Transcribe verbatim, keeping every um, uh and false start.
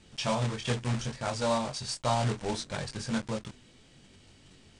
Čau, nebo ještě k tomu předcházela cesta do Polska, jestli se nepletu.